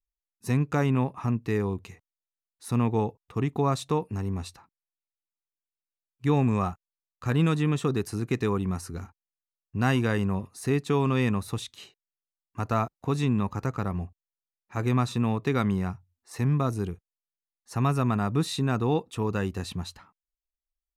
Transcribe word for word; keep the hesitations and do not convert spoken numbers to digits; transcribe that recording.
全壊の判定を受け、その後取り壊しとなりました。業務は仮の事務所で続けておりますが、内外の成長の栄の組織、また個人の方からも励ましのお手紙や千羽鶴、さまざまな物資などを頂戴いたしました。